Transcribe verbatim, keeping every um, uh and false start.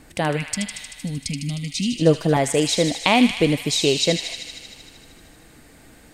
Director for Technology, Localization and Beneficiation,